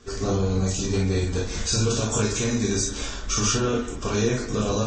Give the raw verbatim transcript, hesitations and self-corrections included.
келгенде инде сиз бир тапкыр айткан едиңиз, шушы проектлар